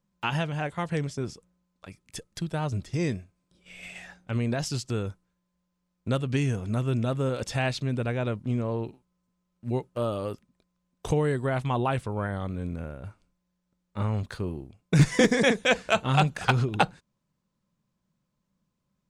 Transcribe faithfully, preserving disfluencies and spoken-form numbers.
I haven't had a car payment since like t- two thousand ten. Yeah. I mean, that's just a, another bill, another another attachment that I got to, you know, work, uh, choreograph my life around. And uh, I'm cool. I'm cool.